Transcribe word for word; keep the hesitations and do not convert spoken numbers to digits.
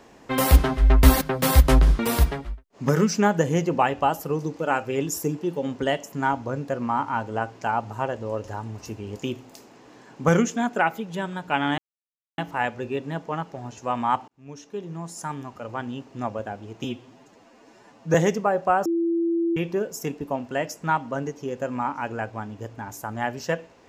ભરૂચના દહેજ bypass road ઉપર આવેલ શિલ્પી કોમ્પ્લેક્સના ભણતરમાં આગ લાગતા ભારે દોડધામ મચી ગઈ હતી. ભરૂચના ટ્રાફિક જામના કારણે ફાયર બ્રિગેડને પણ પહોંચવામાં મુશ્કેલીનો સામનો કરવાની નોબત આવી હતી. દહેજ બાયપાસ શિલ્પી કોમ્પ્લેક્સના બંધ થિયેટરમાં આગ લાગવાની ઘટના સામે આવી છે.